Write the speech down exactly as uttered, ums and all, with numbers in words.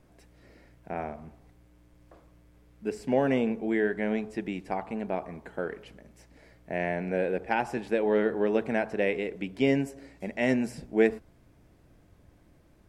Um, this morning we're going to be talking about encouragement. And the, the passage that we're, we're looking at today, it begins and ends with